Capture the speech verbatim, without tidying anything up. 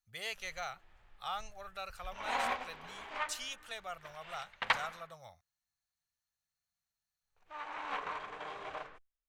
बे केकआ आं अर्डार खालामनाय चकलेटनि थि फ्लेभार नङाब्ला जारला दङ।